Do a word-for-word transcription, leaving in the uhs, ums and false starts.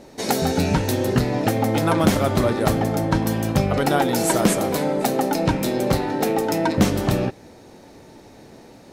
Ina mantra tu aja. Abenali sasa.